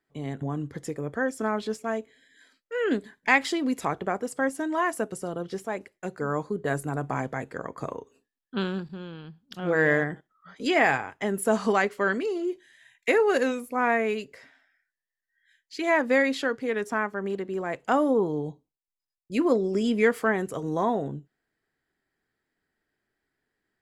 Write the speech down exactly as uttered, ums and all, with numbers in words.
And one particular person, I was just like, hmm, actually, we talked about this person last episode of just like a girl who does not abide by girl code. Mm-hmm. Oh, where, yeah. yeah. And so, like, for me, it was like, she had a very short period of time for me to be like, oh, you will leave your friends alone